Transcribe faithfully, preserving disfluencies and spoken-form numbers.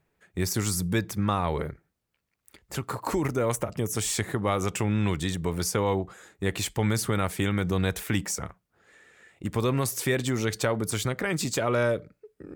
jest już zbyt mały. Tylko kurde, ostatnio coś się chyba zaczął nudzić, bo wysyłał jakieś pomysły na filmy do Netflixa. I podobno stwierdził, że chciałby coś nakręcić, ale